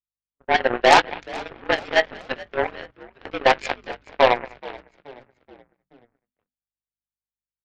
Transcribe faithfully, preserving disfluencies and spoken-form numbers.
Seinem Werk übersetzt Versionen für die Landschaftsform.